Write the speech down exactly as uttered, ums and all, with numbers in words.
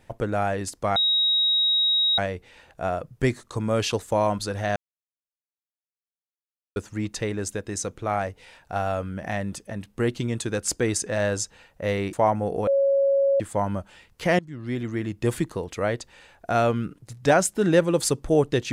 monopolized by, by uh, big commercial farms that have with retailers that they supply, um, and and breaking into that space as a farmer or a farmer can be really, really difficult, right? Um, does the level of support that you